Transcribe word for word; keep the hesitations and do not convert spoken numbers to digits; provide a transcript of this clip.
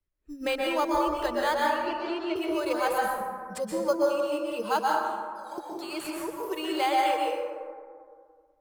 ਮੈਨੂੰ ਆਪਣੀ ਕੰਨਾਂ ਤੇ ਯਕੀਨ ਨਹੀਂ ਹੋ ਰਿਹਾ ਸੀ ਜਦੋਂ ਵਕੀਲ ਨੇ ਕਿਹਾ ਕਿ ਉਹ ਕੇਸ ਨੂੰ ਫਰੀ ਲੈਣਗੇ।